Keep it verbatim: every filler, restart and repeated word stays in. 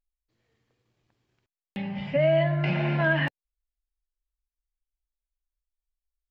Feel